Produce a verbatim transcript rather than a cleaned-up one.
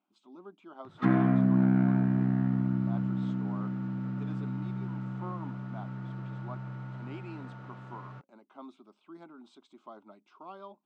It's delivered to your house in mattress store. It is a medium firm mattress, which is what Canadians prefer, and it comes with a three hundred sixty-five night trial.